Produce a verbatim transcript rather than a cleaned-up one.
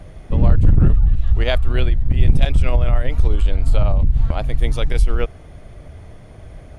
the larger group. We have to really be intentional in our inclusion. So I think things like this are really